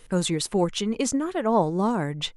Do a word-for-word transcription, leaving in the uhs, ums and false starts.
Hozier's fortune is not at all large.